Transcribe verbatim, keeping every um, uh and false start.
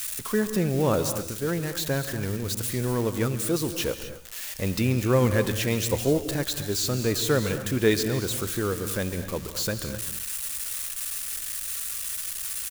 The queer thing was that the very next afternoon was the funeral of young Fizzlechip, and Dean Drone had to change the whole text of his Sunday sermon at two days' notice for fear of offending public sentiment.